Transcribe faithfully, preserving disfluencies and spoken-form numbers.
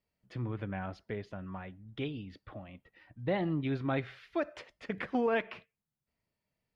to move the mouse based on my gaze point, then use my foot to click.